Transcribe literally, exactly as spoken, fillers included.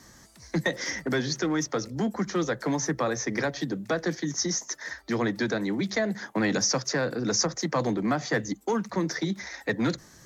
Et ben justement, il se passe beaucoup de choses, à commencer par l'essai gratuit de Battlefield six durant les deux derniers week-ends. On a eu la sortie, la sortie pardon, de Mafia The Old Country et de notre